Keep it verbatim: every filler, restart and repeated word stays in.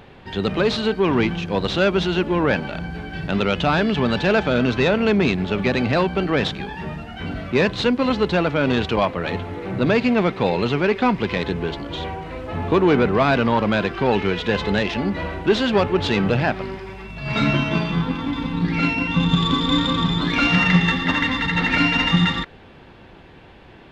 to the places it will reach or the services it will render, and there are times when the telephone is the only means of getting help and rescue. Yet, simple as the telephone is to operate, the making of a call is a very complicated business. Could we but ride an automatic call to its destination, this is what would seem to happen.